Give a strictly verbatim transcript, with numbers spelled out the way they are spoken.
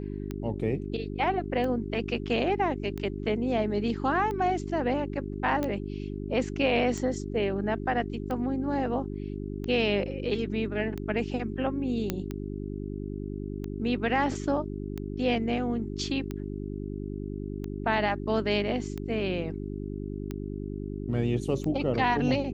Ok. Y ya le pregunté que qué era, que qué tenía, y me dijo, ay, maestra, vea qué padre. Es que es este un aparatito muy nuevo que, eh, mi bra- por ejemplo, mi, mi brazo tiene un chip para poder este Medir su azúcar, ¿o cómo? checarle,